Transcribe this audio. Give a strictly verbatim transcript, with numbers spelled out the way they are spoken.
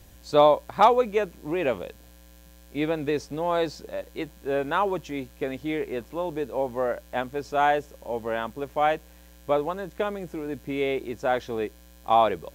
So how we get rid of it? Even this noise, uh, it uh, now what you can hear, it's a little bit over emphasized, over amplified, but when it's coming through the P A, it's actually audible.